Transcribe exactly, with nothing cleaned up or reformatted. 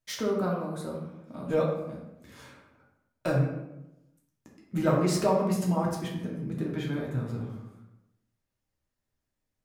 Stuhlgang also. also ja. ja. Ähm, wie lange ist es gegangen, bis zum Arzt bist mit, dem, mit den Beschwerden? Also?